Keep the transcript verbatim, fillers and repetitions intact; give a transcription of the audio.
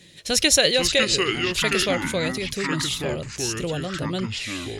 Så jag ska säga, jag ska, jag ska försöka svara på frågan. Jag tycker att Torbjörn svarat strålande. Men